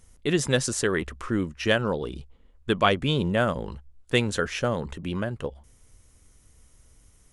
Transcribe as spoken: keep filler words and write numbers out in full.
It is necessary to prove generally that by being known, things are shown to be mental.